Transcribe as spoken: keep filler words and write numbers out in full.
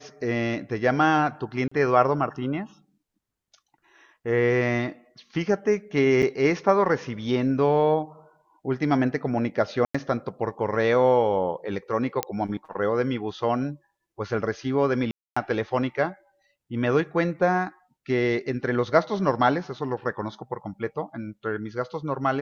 eh, te llama tu cliente Eduardo Martínez. Eh, fíjate que he estado recibiendo últimamente comunicaciones tanto por correo electrónico como a mi correo de mi buzón, pues el recibo de mi línea telefónica, y me doy cuenta que entre los gastos normales, eso los reconozco por completo, entre mis gastos normales,